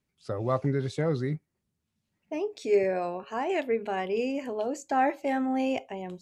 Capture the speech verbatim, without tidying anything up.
So welcome to the show, Z. Thank you. Hi, everybody. Hello, Star Family. I am